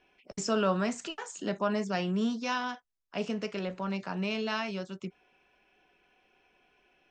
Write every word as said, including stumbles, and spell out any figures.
Eso lo mezclas, le pones vainilla, hay gente que le pone canela y otro tipo